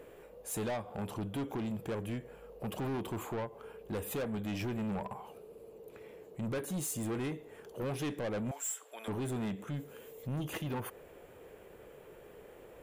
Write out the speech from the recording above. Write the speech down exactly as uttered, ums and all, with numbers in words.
C'est là, entre deux collines perdues, qu'on trouvait autrefois la ferme des Genêts noirs. Une bâtisse isolée, rongée par la mousse, où ne résonnait plus ni cri d'enfant,